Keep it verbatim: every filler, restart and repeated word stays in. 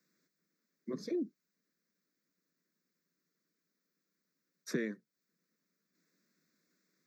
No sé. Sí.